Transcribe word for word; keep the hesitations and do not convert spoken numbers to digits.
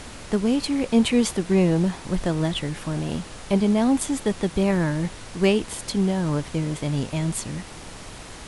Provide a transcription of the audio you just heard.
The waiter enters the room with a letter for me and announces that the bearer waits to know if there is any answer.